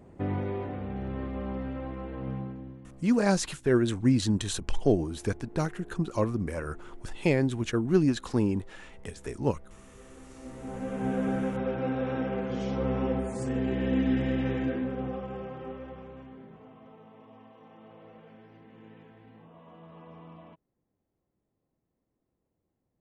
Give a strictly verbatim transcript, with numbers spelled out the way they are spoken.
You ask if there is reason to suppose that the doctor comes out of the matter with hands which are really as clean as they look.